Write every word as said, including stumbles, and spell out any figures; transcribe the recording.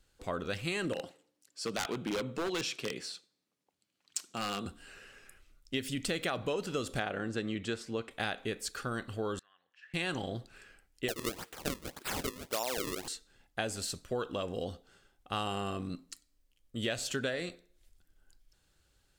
part of the handle. So that would be a bullish case. Um, if you take out both of those patterns and you just look at its current horizontal channel, it would dollars as a support level. Um, yesterday,